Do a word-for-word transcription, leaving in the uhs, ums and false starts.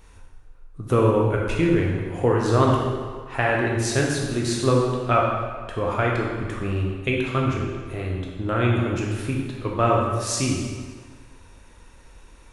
though appearing horizontal, had insensibly sloped up to a height of between eight hundred and nine hundred feet above the sea.